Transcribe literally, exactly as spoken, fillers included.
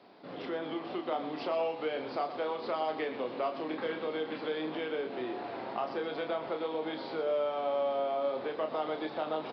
შვენძურსუკა მუშაობენ სათხეო სააგენტოს დაცული ტერიტორიების რეინჯერები, ასევე ზედამხედველობის დეპარტამენტის თანამშრომლები.